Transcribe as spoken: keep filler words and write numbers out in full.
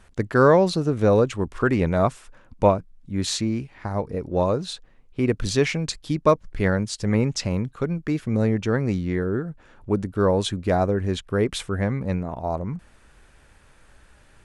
The girls of the village were pretty enough, but you see how it was. He'd a position to keep up appearance, to maintain, couldn't be familiar during the year with the girls who gathered his grapes for him in the autumn.